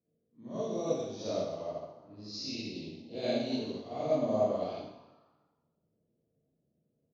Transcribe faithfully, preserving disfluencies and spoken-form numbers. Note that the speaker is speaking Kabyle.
Meɣred Ẓerɣa n Sidim, ɛni lebḥer amerɣan.